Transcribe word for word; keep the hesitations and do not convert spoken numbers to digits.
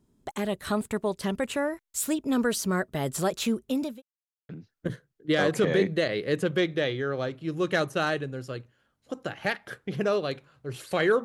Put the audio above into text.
at a comfortable temperature. Sleep Number smart beds let you individually. Yeah, okay. It's a big day. It's a big day. You're like, you look outside and there's like, what the heck? You know, like there's fire